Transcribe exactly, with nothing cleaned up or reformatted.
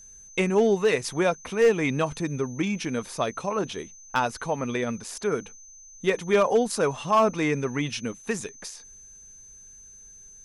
In all this, we are clearly not in the region of psychology, as commonly understood, yet we are also hardly in the region of physics.